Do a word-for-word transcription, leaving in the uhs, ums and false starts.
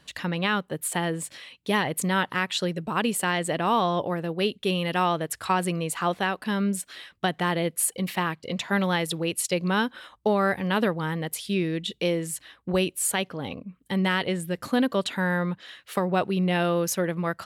coming out that says, yeah, it's not actually the body size at all or the weight gain at all that's causing these health outcomes, but that it's in fact internalized weight stigma. Or another one that's huge is weight cycling. And that is the clinical term for what we know sort of more